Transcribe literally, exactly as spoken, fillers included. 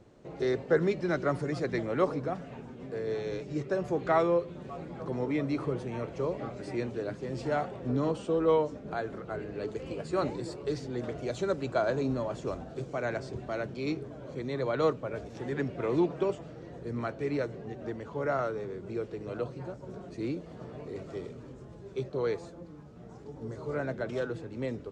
Eh, permite una transferencia tecnológica eh, y está enfocado, como bien dijo el señor Cho, el presidente de la agencia, no solo al, a la investigación, es, es la investigación aplicada, es la innovación, es para, las, para que genere valor, para que generen productos en materia de, de mejora de biotecnológica, ¿sí? Este, esto es, mejora la calidad de los alimentos.